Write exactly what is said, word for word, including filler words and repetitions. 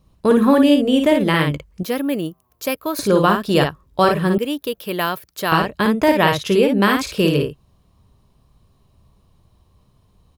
उन्होंने Netherlands, Germany, Czechoslovakia और Hungary के खिलाफ चार अंतर्राष्ट्रीय मैच खेले।